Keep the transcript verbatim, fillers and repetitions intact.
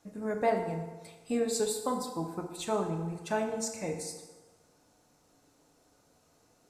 With the rebellion, he was responsible for patrolling the Chinese coast.